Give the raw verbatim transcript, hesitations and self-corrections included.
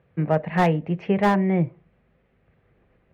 fod rhaid i ti rannu.